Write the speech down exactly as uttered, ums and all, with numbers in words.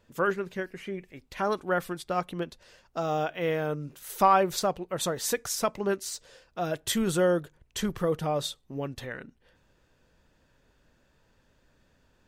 version of the character sheet, a talent reference document, uh, and five supple- or sorry, six supplements, uh, two Zerg, two Protoss, one Terran.